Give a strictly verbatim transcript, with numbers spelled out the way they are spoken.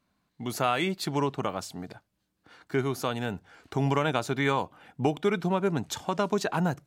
무사히 집으로 돌아갔습니다. 그 후 써니는 동물원에 가서도요, 목도리 도마뱀은 쳐다보지 않았고